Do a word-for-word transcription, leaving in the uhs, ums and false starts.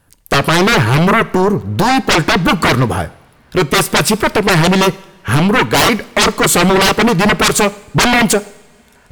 तपाईले हाम्रो टुर दुई पल्ट बुक गर्नुभयो र त्यसपछि पो तपाई हामीले हाम्रो गाइड अर्को समूहलाई पनि दिनुपर्छ भन्नुहुन्छ।